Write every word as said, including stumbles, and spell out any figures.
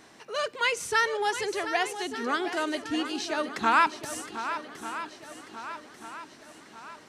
Look, my son wasn't arrested drunk on the T V show Cops.